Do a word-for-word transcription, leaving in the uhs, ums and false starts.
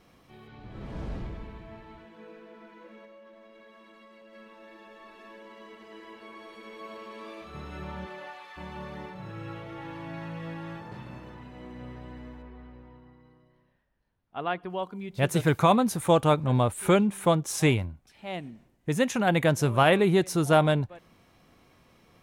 Herzlich willkommen zu Vortrag Nummer fünf von zehn. Wir sind schon eine ganze Weile hier zusammen,